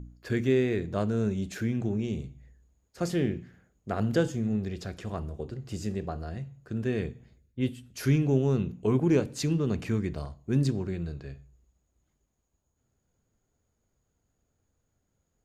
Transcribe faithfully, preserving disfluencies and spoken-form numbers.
되게 나는 이 주인공이 사실 남자 주인공들이 잘 기억 안 나거든? 디즈니 만화에. 근데 이 주- 주인공은 얼굴이 지금도 난 기억이 나. 왠지 모르겠는데.